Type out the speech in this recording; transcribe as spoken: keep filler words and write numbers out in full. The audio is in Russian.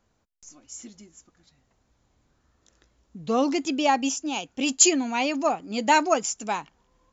Свой сердец покажи. Долго тебе объяснять причину моего недовольства?